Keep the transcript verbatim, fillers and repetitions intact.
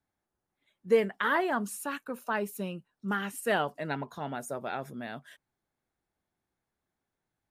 then I am sacrificing myself, and I'm going to call myself an alpha male,